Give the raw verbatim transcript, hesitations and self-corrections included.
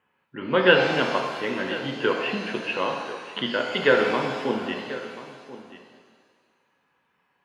Le magazine appartient à l'éditeur Shinchōsha, qui l'a également fondé.